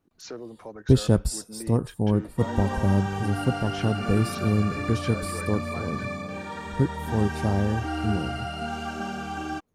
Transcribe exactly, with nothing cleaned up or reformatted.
Bishop's Stortford Football Club is a football club based in Bishop's Stortford, Hertfordshire, England.